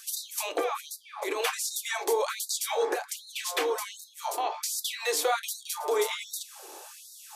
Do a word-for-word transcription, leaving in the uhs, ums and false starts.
You don't want to see me, bro. I know that. Hold on. This right, boy.